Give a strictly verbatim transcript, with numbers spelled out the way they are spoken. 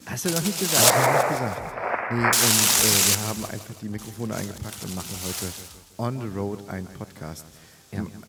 Hast du noch nicht gesagt, hast du nicht gesagt. Nee, und äh, wir haben einfach die Mikrofone eingepackt und machen heute on the road einen Podcast. Ja.